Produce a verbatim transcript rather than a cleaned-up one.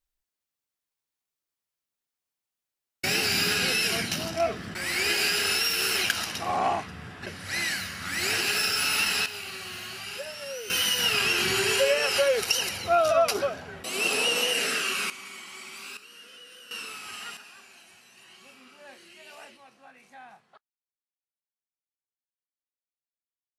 Get away from my bloody car!